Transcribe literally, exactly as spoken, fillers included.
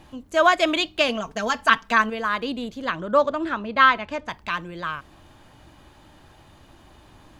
เจ๊ว่าเจ๊ไม่ได้เก่งหรอกแต่ว่าจัดการเวลาได้ดีที่หลังโดโด้ก็ต้องทำให้ได้นะแค่จัดการเวลา